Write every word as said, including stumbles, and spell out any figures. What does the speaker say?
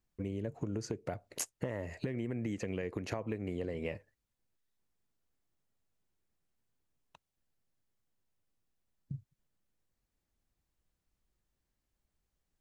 นี้แล้วคุณรู้สึกแบบแหมเรื่องนี้มันดีจังเลยคุณชอบเรื่องนี้อะไรเงี้ย